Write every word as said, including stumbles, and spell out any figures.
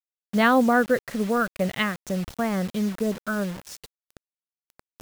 Now Margaret could work and act and plan in good earnest.